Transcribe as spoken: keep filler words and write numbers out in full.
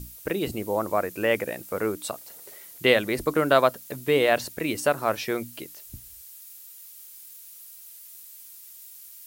prisnivån varit lägre än förutsatt. Delvis på grund av att V R:s priser har sjunkit.